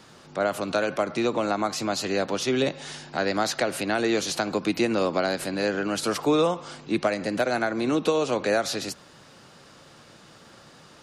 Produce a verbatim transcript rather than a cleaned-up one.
para afrontar el partido con la máxima seriedad posible. Además que al final ellos están compitiendo para defender nuestro escudo y para intentar ganar minutos o quedarse.